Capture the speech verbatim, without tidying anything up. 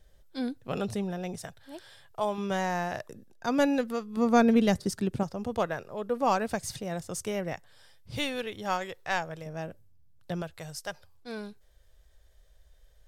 Mm. Det var något så himla länge sedan. Nej. Om eh, ja, men, vad, vad ni ville att vi skulle prata om på podden. Och då var det faktiskt flera som skrev det. Hur jag överlever den mörka hösten. Mm.